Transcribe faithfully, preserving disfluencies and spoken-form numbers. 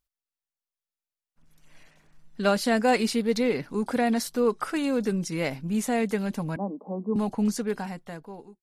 러시아가 이십일 일 우크라이나 수도 크이우 등지에 미사일 등을 동원한 대규모 공습을 가했다고